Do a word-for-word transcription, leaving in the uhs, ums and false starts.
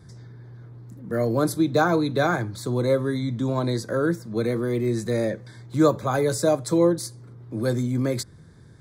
Bro, once we die, we die. So whatever you do on this earth, whatever it is that you apply yourself towards, whether you make